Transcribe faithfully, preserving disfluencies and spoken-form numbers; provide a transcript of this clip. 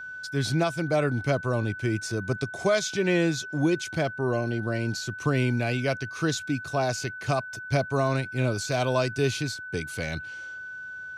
There's nothing better than pepperoni pizza, but the question is, which pepperoni reigns supreme? Now, you got the crispy classic cupped pepperoni, you know, the satellite dishes. Big fan.